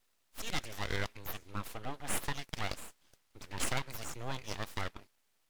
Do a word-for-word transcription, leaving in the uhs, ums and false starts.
Viele dieser Arten sind Morphologisch völlig gleich und unterscheiden sich nur in ihrer Färbung.